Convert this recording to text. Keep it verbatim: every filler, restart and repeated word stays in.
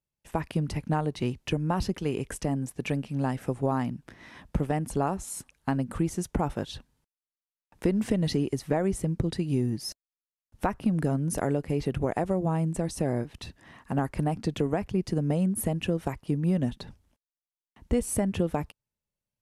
Vacuum technology dramatically extends the drinking life of wine, prevents loss and increases profit. Vinfinity is very simple to use. Vacuum guns are located wherever wines are served and are connected directly to the main central vacuum unit. This central vacuum